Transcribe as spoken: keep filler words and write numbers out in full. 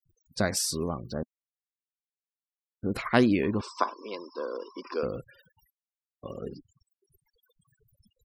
在失望，在，可是它也有一个反面的一个呃